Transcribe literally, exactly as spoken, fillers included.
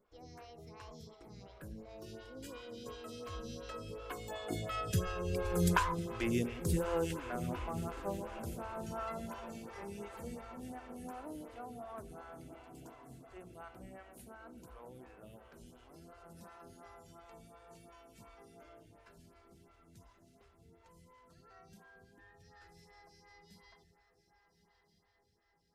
Biển chơi nào mà không xa thì thêm nhắc nhớ cho nàng tim bạn em sán rồi lòng.